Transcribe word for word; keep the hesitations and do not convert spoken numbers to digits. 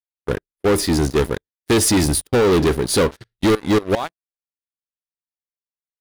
Fourth season's different. Fifth season's totally different. So you're you're watching